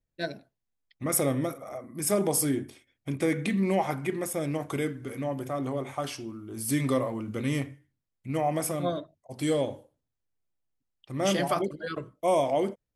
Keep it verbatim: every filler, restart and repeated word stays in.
جدع. مثلا م- مثال بسيط، انت تجيب نوع، هتجيب مثلا نوع كريب، نوع بتاع اللي هو الحشو الزنجر او البانيه، نوع مثلا اه، قطياه. مش تمام، هينفع وعاوز، تغيره. اه عاوز